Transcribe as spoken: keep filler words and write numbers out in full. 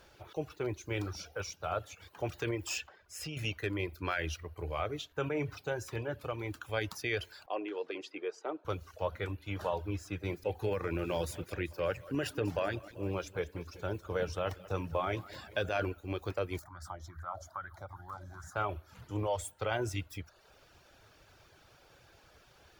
comportamentos menos ajustados, comportamentos civicamente mais reprováveis. Também a importância naturalmente que vai ter ao nível da investigação, quando por qualquer motivo algum incidente ocorra no nosso território, mas também um aspecto importante que vai ajudar também a dar uma quantidade de informações e dados para que a regularização do nosso trânsito